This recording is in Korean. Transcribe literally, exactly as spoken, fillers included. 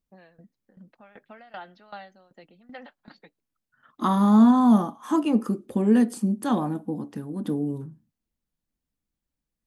그, 벌, 벌레를 안 좋아해서 되게 힘들더라고요. 아, 하긴 그 벌레 진짜 많을 것 같아요. 그죠?